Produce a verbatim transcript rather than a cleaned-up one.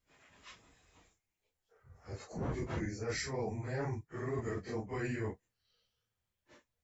Откуда произошел мем «Роберт долбоеб»?